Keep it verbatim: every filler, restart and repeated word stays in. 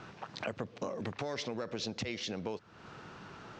a, pro a proportional representation in both